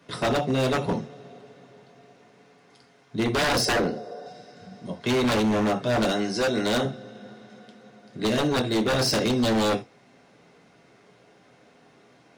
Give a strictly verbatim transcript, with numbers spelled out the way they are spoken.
خلقنا لكم لباسا، وقيل إنما قال أنزلنا لأن اللباس إنما